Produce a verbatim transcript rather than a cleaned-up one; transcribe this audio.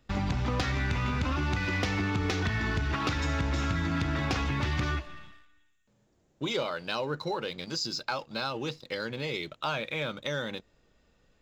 We are now recording, and this is Out Now with Aaron and Abe. I am Aaron. And